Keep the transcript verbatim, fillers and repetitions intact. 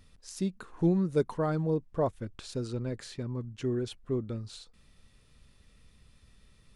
Seek whom the crime will profit, says an axiom of jurisprudence.